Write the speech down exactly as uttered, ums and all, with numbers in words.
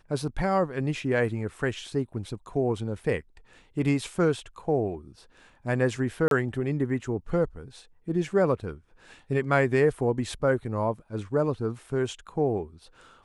has the power of initiating a fresh sequence of cause and effect. It is first cause, and as referring to an individual purpose, it is relative, and it may therefore be spoken of as relative first cause.